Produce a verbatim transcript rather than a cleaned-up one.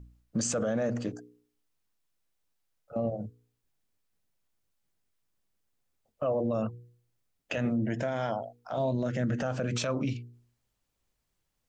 من السبعينات كده. اه. اه والله. كان بتاع اه والله كان بتاع فريد شوقي.